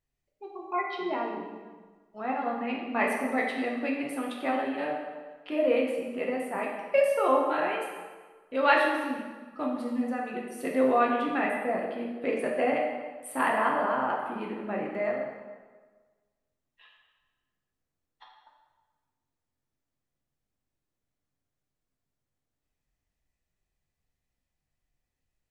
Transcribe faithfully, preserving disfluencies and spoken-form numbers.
tinha compartilhado com ela, né, mas compartilhando com a intenção de que ela ia querer se interessar, interessou, mas eu acho assim, como diz minhas amigas, você deu óleo demais pra ela, que fez até sarar lá a ferida do marido dela.